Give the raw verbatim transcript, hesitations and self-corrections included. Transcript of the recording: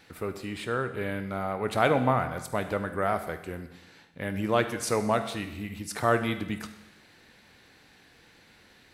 info T-shirt, and uh, which I don't mind. That's my demographic, and and he liked it so much. He, he his card needed to be.